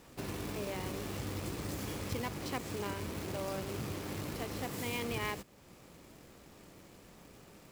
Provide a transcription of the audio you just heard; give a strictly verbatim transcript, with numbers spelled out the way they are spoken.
Ayan. Sinap-chap na doon. Chap-chap na yan ni ate.